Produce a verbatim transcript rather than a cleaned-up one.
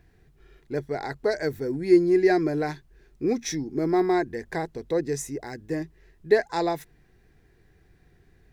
Le ƒe akpe eve wuienyilia me la, ŋutsu memama ɖeka tɔtɔ dzesi ade ɖe alafa